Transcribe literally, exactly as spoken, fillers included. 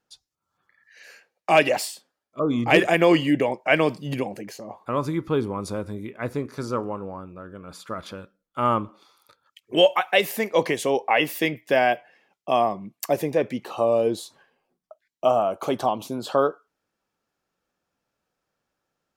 Uh, yes. Oh, you? I, I know you don't. I know you don't think so. I don't think he plays Wednesday. I think. He, I think because they're one one, they're gonna stretch it. Um, well, I, I think. Okay, so I think that. Um, I think that because uh, Klay Thompson's hurt.